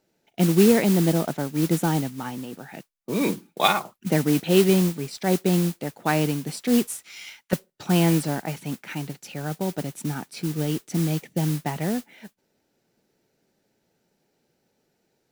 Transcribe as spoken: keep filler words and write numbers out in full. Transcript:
And we are in the middle of a redesign of my neighborhood. Mm, wow. They're repaving, restriping, they're quieting the streets. The plans are, I think, kind of terrible, but it's not too late to make them better.